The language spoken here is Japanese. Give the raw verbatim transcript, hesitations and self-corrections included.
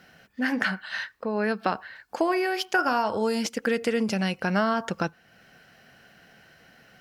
なんかこうやっぱこういう人が応援してくれてるんじゃないかなとか